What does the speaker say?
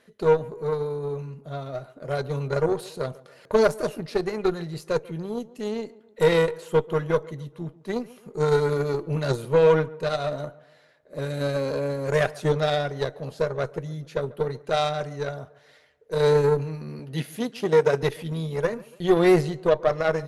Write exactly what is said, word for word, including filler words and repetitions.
a Radio Onda Rossa. Cosa sta succedendo negli Stati Uniti è sotto gli occhi di tutti, eh, una svolta eh, reazionaria, conservatrice, autoritaria, eh, difficile da definire. Io esito a parlare